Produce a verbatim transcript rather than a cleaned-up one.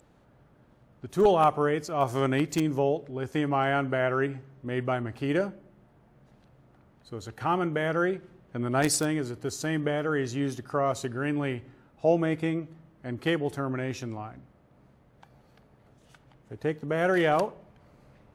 The tool operates off of an eighteen volt lithium-ion battery made by Makita. So it's a common battery, and the nice thing is that this same battery is used across a Greenlee hole making and cable termination line. If I take the battery out,